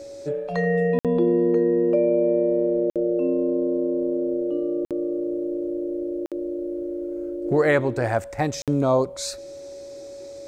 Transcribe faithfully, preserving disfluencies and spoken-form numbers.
We're able to have tension notes.